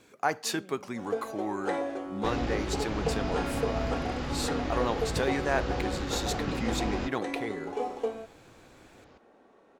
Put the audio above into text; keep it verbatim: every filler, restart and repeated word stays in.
I typically record Mondays, Tim with Tim on Friday. So I don't always tell you that because it's just confusing and you don't care.